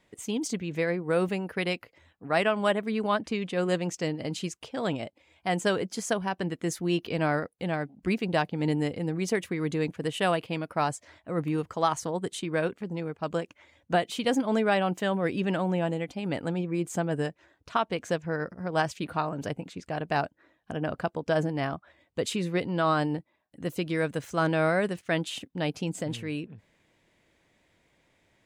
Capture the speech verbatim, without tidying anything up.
It seems to be very roving critic, write on whatever you want to, Jo Livingston, and she's killing it. And so it just so happened that this week in our in our briefing document, in the in the research we were doing for the show, I came across a review of Colossal that she wrote for the New Republic. But she doesn't only write on film or even only on entertainment. Let me read some of the topics of her, her last few columns. I think she's got about, I don't know, a couple dozen now. But she's written on the figure of the flaneur, the French nineteenth century mm-hmm.